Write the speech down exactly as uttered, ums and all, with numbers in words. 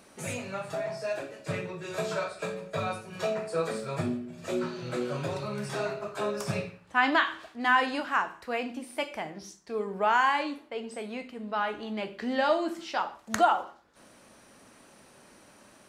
Me and my friends sat at the table doing shots, drinking fast and we could talk slow. Come over and start up a conversation. Time up! Now you have twenty seconds to write things that you can buy in a clothes shop. Go!